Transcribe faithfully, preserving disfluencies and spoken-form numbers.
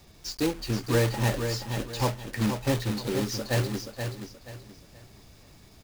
Distinctive red hats that top competitors at